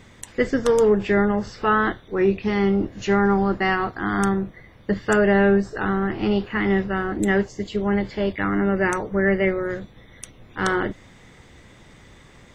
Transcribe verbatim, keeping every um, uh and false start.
This is a little journal spot where you can journal about um, the photos, uh, any kind of uh, notes that you want to take on them about where they were uh,